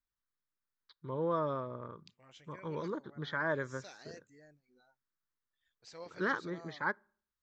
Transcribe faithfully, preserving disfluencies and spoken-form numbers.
ما هو وعشان ما- كده بقول لك والله هو مش انا عارف بحسها بس. عادي يعني يا جدعان. بس هو فيلم لا، مش مش بصراحة. عك.